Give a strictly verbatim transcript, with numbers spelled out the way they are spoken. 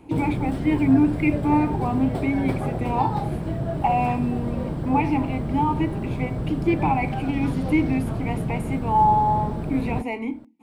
Je dois choisir une autre époque ou un autre pays, et cetera. Euh, moi, j'aimerais bien, en fait, je vais être piquée par la curiosité de ce qui va se passer dans plusieurs années.